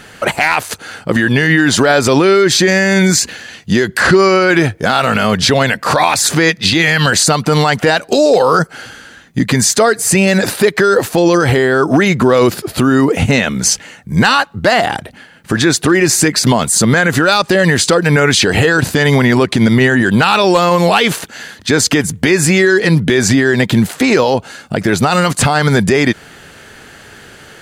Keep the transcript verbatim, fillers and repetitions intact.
half of your New Year's resolutions. You could, I don't know, join a CrossFit gym or something like that. Or you can start seeing thicker, fuller hair regrowth through Hims. Not bad for just three to six months. So, men, if you're out there and you're starting to notice your hair thinning when you look in the mirror, you're not alone. Life just gets busier and busier, and it can feel like there's not enough time in the day to